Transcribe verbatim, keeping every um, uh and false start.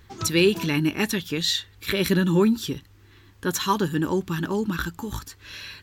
Twee kleine ettertjes kregen een hondje. Dat hadden hun opa en oma gekocht.